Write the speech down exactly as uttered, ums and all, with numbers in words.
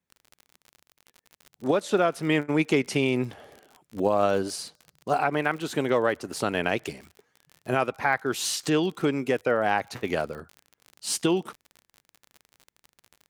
What stood out to me in Week eighteen was, I mean, I'm just going to go right to the Sunday night game. And how the Packers still couldn't get their act together. Still